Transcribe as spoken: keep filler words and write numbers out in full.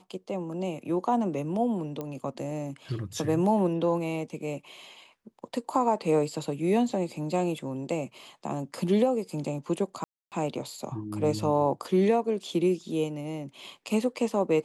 기 때문에 요가는 맨몸 운동이거든. 그래서 그렇지. 맨몸 운동에 되게 뭐 특화가 되어 있어서 유연성이 굉장히 좋은데 나는 근력이 굉장히 부족한 스타일이었어. 음. 그래서 근력을 기르기에는 계속해서 매